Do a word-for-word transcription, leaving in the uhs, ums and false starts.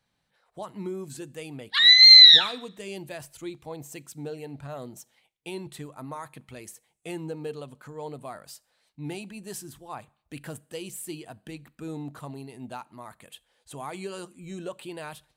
What moves are they making? Why would they invest three point six million pounds into a marketplace in the middle of a coronavirus? Maybe this is why, because they see a big boom coming in that market. So are you, you looking at